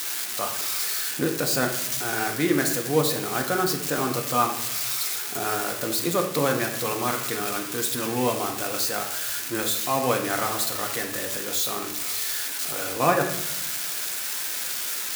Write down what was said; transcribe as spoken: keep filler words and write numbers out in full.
Nyt tässä ää, viimeisten vuosien aikana sitten on tota, ää, tämmöiset isot toimijat tuolla markkinoilla niin pystynyt luomaan tällaisia myös avoimia rahastorakenteita, jossa on ää, laajat